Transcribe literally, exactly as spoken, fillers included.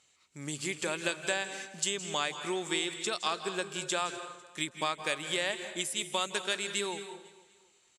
मिगी डर लगदा है जे माइक्रोवेव च अग्ग लगी जाग। कृपा करियै इसी बंद करी देओ।